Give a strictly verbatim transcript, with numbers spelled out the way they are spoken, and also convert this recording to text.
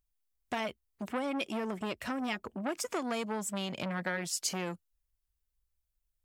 But when you're looking at cognac, what do the labels mean in regards to